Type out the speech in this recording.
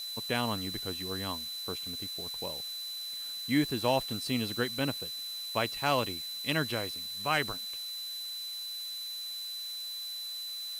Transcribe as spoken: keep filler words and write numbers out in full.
look down on you because you are young. First Timothy four twelve. Youth is often seen as a great benefit. Vitality, energizing, vibrant.